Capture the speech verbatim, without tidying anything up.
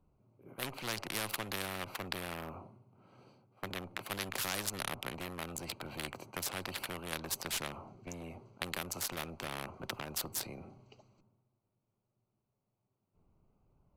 hängt vielleicht eher von der, von der, von dem, von den Kreisen ab, in denen man sich bewegt. Das halte ich für realistischer, wie ein ganzes Land da mit reinzuziehen.